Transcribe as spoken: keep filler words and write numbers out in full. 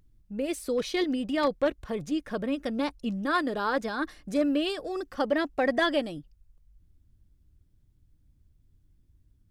में social media उप्पर फर्जी खबरें कन्नै इन्ना नराज आं जे में हून खबरां पढ़दा गै नेईं।